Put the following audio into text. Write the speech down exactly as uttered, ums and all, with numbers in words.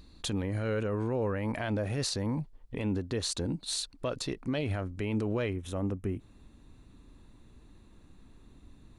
certainly heard a roaring and a hissing in the distance, but it may have been the waves on the beach.